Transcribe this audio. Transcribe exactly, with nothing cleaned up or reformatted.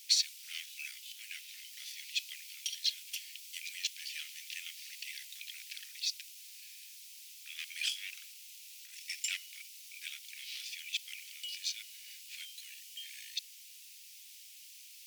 asegurar una buena colaboración hispano-francesa y muy especialmente en la política contraterrorista. La mejor etapa de la colaboración hispano-francesa fue con